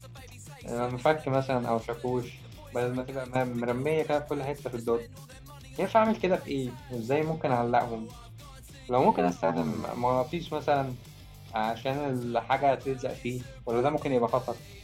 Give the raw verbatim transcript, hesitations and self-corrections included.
ما ينفعش مثلا او شاكوش، بدل ما تبقى م- مرمية كده في كل حتة في الدور. ينفع اعمل كده في ايه؟ وازاي ممكن اعلقهم؟ لو ممكن استخدم مغناطيس مثلا عشان الحاجة تلزق فيه، ولا ده ممكن يبقى خطر؟